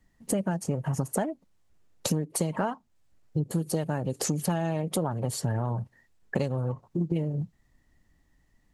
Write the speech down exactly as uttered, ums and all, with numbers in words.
첫째가 지금 다섯 살, 둘째가, 이 둘째가 이제 두 살 좀 안 됐어요. 그리고 이제